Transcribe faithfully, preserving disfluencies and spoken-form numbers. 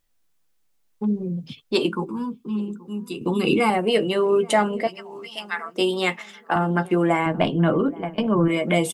Ừ. Chị cũng ừ, chị cũng nghĩ là ví dụ như trong các cái buổi hẹn hò đầu tiên nha, ờ, mặc dù là bạn nữ là cái người đề